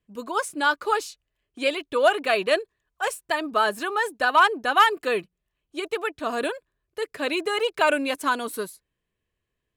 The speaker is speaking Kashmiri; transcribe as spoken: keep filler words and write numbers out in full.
بہٕ گوس ناخۄش ییٚلہ ٹور گایڈن أسۍ تمہ بازرٕ منٛزٕ دوان دوان کٔڈۍ ییٚتہ بہٕ ٹھٔہرن تہٕ خریدٲری کرن یژھان اوسس۔